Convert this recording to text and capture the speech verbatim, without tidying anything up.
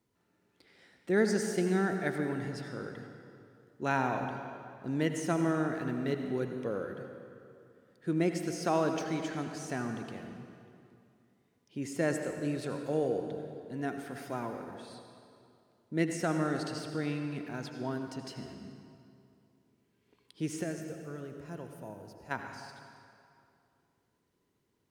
There is a singer everyone has heard, loud, a midsummer and a midwood bird, who makes the solid tree trunks sound again. He says that leaves are old and that for flowers, midsummer is to spring as one to ten. He says the early petal fall is past.